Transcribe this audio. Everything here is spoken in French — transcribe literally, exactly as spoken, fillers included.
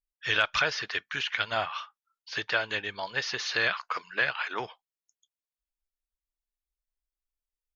Et la presse était plus qu'un art, c'était un élément nécessaire comme l'air et l'eau.